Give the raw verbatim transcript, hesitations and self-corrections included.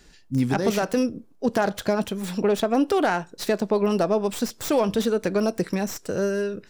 Nie wydaje A poza się... tym utarczka, znaczy w ogóle już awantura światopoglądowa, bo przy, przyłączy się do tego natychmiast yy,